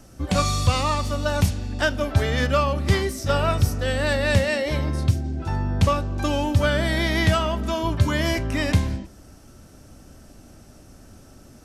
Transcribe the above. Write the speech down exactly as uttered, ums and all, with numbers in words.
The fatherless and the widow he sustains, but the way of the wicked